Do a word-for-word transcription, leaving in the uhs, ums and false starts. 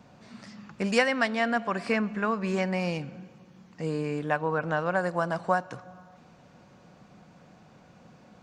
El día de mañana, por ejemplo, viene eh, la gobernadora de Guanajuato.